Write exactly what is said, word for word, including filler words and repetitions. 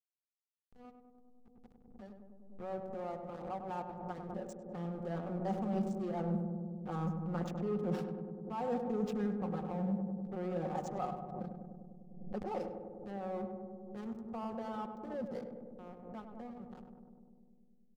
Workflow von Aufladen ist. And uh, I'm definitely see um, uh, my future, brighter future for my own career as well. Okay, so thanks for the opportunity. Uh,